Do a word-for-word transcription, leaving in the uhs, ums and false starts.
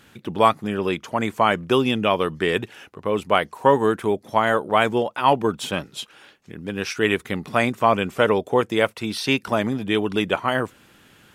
to block the nearly twenty-five billion dollars bid proposed by Kroger to acquire rival Albertsons. An administrative complaint filed in federal court, the F T C claiming the deal would lead to higher